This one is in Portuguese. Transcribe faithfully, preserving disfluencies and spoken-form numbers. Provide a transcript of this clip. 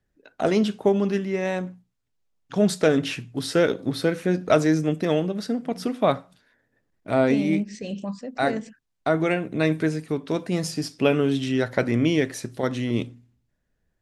Além de cômodo, ele é constante. O surf, o surf, às vezes, não tem onda, você não pode surfar. Sim, Aí, sim, com a- certeza. agora, na empresa que eu tô, tem esses planos de academia que você pode.